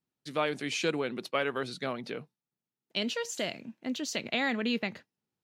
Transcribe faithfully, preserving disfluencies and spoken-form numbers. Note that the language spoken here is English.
Volume three should win, but Spider-Verse is going to. Interesting. Interesting. Aaron, what do you think?